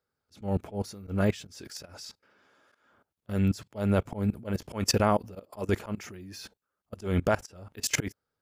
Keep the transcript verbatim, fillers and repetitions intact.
is more important than the nation's success. And when they're point, when it's pointed out that other countries are doing better, it's treated